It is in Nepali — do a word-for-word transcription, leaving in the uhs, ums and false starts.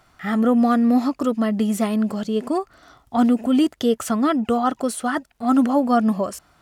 हाम्रो मनमोहक रूपमा डिजाइन गरिएको अनुकूलित केकसँग डरको स्वाद अनुभव गर्नुहोस्।